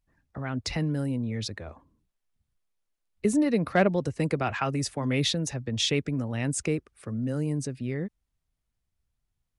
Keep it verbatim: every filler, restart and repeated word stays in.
around ten million years ago. Isn't it incredible to think about how these formations have been shaping the landscape for millions of years?